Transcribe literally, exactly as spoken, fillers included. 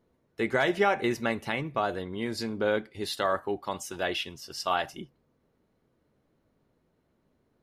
The graveyard is maintained by the Muizenberg Historical Conservation Society.